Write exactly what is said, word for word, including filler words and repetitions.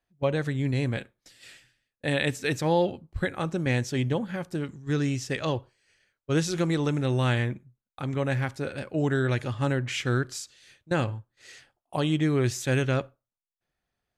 whatever you name it. And it's it's all print on demand, so you don't have to really say, oh, well, this is going to be a limited line. I'm going to have to order like a hundred shirts. No, all you do is set it up,